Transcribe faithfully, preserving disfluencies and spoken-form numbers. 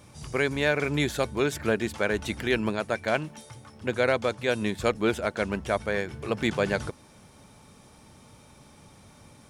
Premier New South Wales Gladys Berejiklian mengatakan negara bagian New South Wales akan mencapai lebih banyak